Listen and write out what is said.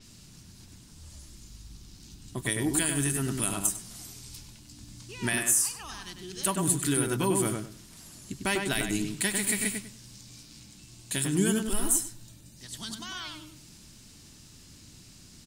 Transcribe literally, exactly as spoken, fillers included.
Oké, okay, hoe krijgen we dit aan de praat? Met... Dat moet een kleur daarboven. Die pijpleiding. Kijk, kijk, kijk, kijk. Krijgen we nu aan de praat?